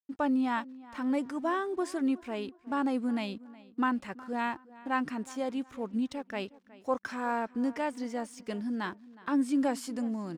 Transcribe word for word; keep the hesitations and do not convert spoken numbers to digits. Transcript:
कम्पानिया थांनाय गोबां बोसोरनिफ्राय बानायबोनाय मानथाखोआ रांखान्थियारि फ्र'डनि थाखाय हरखाबनो गाज्रि जासिगोन होन्ना आं जिंगा सिदोंमोन।